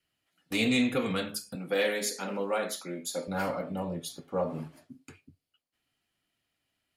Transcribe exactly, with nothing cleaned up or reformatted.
The Indian government and various animal rights groups have now acknowledged the problem.